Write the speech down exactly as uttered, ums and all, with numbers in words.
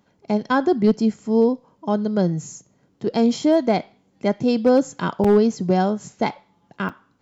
and other beautiful ornaments to ensure that their tables are always well set up